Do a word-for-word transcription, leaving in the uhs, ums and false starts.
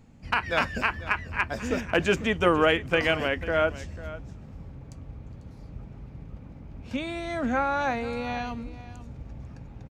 No, no. I just need the right thing on my crotch. Here I am.